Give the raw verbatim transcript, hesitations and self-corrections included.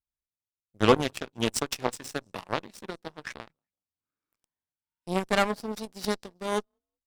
Bylo něčo, něco, čeho jsi se bála, když jsi do toho šla? Já teda musím říct, že to byl